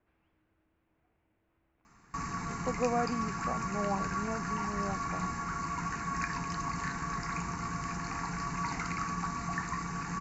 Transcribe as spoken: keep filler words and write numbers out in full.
Поговори со мной, не одиноко.